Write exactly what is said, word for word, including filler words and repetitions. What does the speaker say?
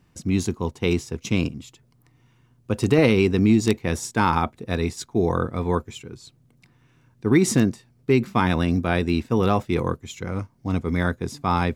musical tastes have changed. But today, the music has stopped at a score of orchestras. The recent big filing by the Philadelphia Orchestra, one of America's five